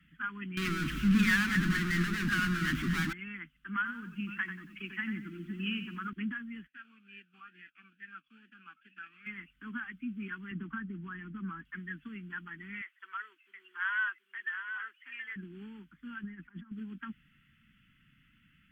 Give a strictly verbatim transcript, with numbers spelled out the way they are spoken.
စာဝင်နေစီနီယာနဲ့ဒီမှာလည်းလောက်ကစားနေတာဖြစ်ပါတယ်။ကျမတို့ဒီဆိုင်ကိုဖြေခိုင်းနေဆိုလို့ရှိရင်ကျမတို့မင်းသားကြီးစာဝင်နေပေါ်တဲ့အမ်တန်ဆိုးတဲ့မှာဖြစ်ပါတယ်။ဒုက္ခအတိအကျရောက်တဲ့ဒုက္ခတွေပေါ်ရောက်တော့မှအမ်တန်ဆိုးရင်ရပါတယ်။ကျမတို့ကူညီပါအဲ့ဒါကျမတို့ဆင်းရဲတဲ့လူအစိုးရနဲ့ဆောက်ရှောက်ပေးဖို့တောင်း